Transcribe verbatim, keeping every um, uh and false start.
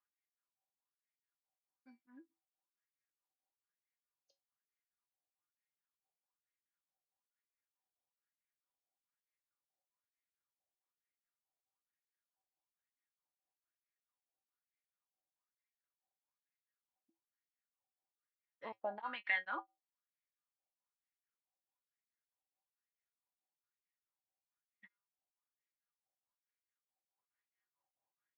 Ujú. Económica, ¿no?